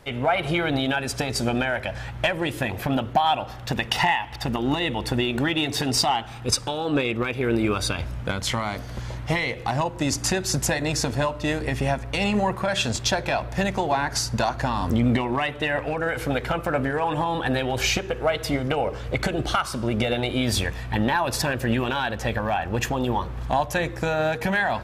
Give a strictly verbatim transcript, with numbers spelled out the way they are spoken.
Right here in the United States of America. Everything from the bottle to the cap to the label to the ingredients inside, it's all made right here in the U S A. That's right. Hey, I hope these tips and techniques have helped you. If you have any more questions, check out pinnacle wax dot com. You can go right there, order it from the comfort of your own home, and they will ship it right to your door. It couldn't possibly get any easier. And now it's time for you and I to take a ride. Which one you want? I'll take the Camaro.